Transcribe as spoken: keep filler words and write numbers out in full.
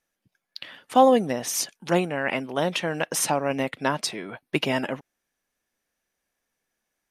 Following this, Raynor and Lantern Sauronic Natu began a